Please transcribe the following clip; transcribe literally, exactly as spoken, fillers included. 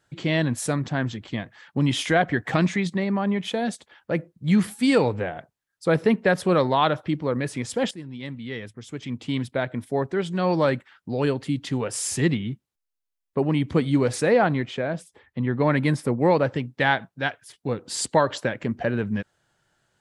you can, and sometimes you can't. When you strap your country's name on your chest, like you feel that. So I think that's what a lot of people are missing, especially in the N B A, as we're switching teams back and forth. There's no like loyalty to a city, but when you put U S A on your chest and you're going against the world, I think that that's what sparks that competitiveness.